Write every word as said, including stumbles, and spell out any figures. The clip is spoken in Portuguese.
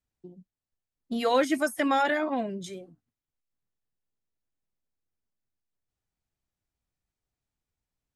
E hoje você mora onde?